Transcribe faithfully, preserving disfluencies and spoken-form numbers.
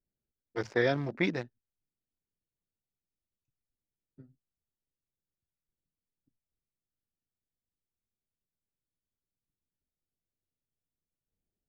بس هي مفيدة.